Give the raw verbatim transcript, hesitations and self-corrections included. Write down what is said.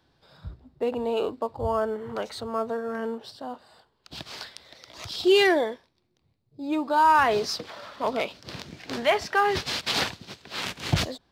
Big Nate book one, like some other random stuff. Here, you guys. Okay, this guy.